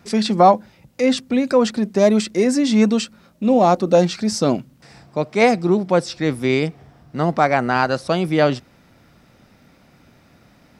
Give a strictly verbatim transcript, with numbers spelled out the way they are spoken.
O festival explica os critérios exigidos no ato da inscrição. Qualquer grupo pode se inscrever, não pagar nada, só enviar os